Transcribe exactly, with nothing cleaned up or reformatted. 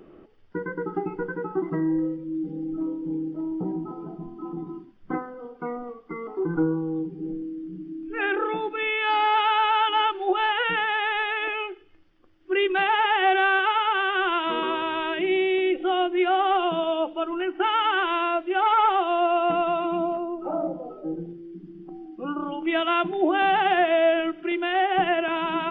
Rubia la mujer primera